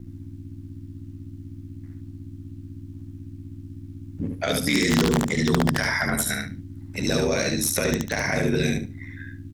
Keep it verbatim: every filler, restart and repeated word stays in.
قصدي اللون اللون بتاعها مثلا، اللي هو الستايل بتاعها